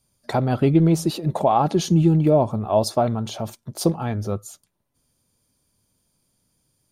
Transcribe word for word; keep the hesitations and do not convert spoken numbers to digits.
kam er regelmäßig in kroatischen Junioren-Auswahlmannschaften zum Einsatz.